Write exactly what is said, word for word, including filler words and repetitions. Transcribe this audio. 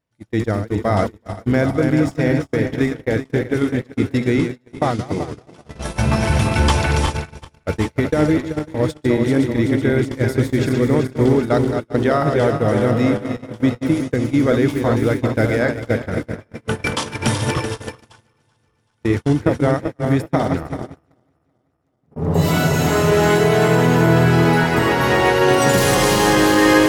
ਕੀਤੇ ਜਾਣ ਤੋਂ ਬਾਅਦ ਮੈਲਬਨ ਦੀ ਸੇਂਟ ਪੈਟਰਿਕ ਕੈਥੇਡਰਲ ਵਿੱਚ ਕੀਤੀ ਗਈ ਭੰਨਤੋੜ। ਅਤੇ ਖੇਡਾਂ ਵਿੱਚ ਆਸਟ੍ਰੇਲੀਅਨ ਕ੍ਰਿਕਟਰਸ ਐਸੋਸੀਏਸ਼ਨ ਵੱਲੋਂ ਦੋ ਲੱਖ ਪੰਜਾਹ ਹਜ਼ਾਰ ਡਾਲਰਾਂ ਦੀ ਵਿੱਤੀ ਤੰਗੀ ਵਾਲੇ ਫੰਡ ਦਾ ਕੀਤਾ ਗਿਆ ਗਠਨ। ਤੇ ਹੁਣ ਖਬਰਾਂ ਵਿਸਥਾਰ ਨਾਲ।